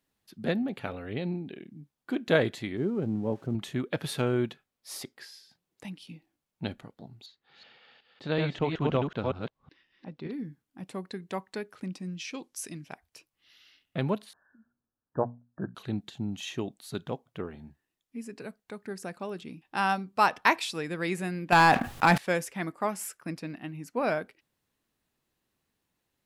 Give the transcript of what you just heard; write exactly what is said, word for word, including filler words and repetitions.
It's Ben McAlary, and good day to you, and welcome to episode six. Thank you. No problems. Today you talk to a doctor. I do. I talk to Doctor Clinton Schultz, in fact. And what's Doctor Clinton Schultz a doctor in? He's a doc- doctor of psychology. Um, but actually, the reason that I first came across Clinton and his work